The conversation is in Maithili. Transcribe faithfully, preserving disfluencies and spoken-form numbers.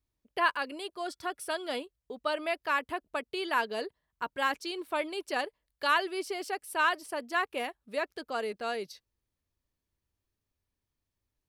एकटा अग्निकोष्ठक सङ्गहि, ऊपरमे काठक पट्टी लागल, आ प्राचीन फर्नीचर, काल विशेषक साज सज्जाकेँ व्यक्त करैत अछि।